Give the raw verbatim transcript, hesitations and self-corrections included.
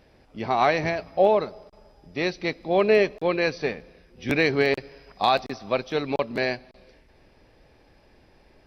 यहां आए हैं और देश के कोने कोने से जुड़े हुए आज इस वर्चुअल मोड में